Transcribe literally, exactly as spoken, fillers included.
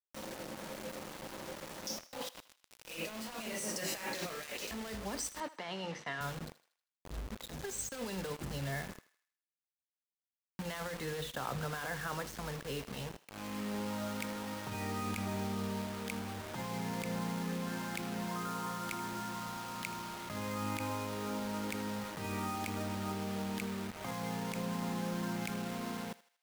Hey, don't tell me this is defective already. I'm like, what's that banging sound? It's the window cleaner. I never do this job, no matter how much someone paid me.